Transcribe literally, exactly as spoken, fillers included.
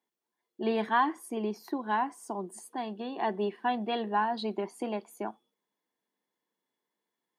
Les races et les sous-races sont distinguées à des fins d'élevage et de sélection.